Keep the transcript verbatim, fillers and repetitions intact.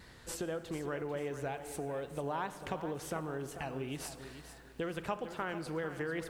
stood out to me right away is that for the last couple of summers, at least, there was a couple times where various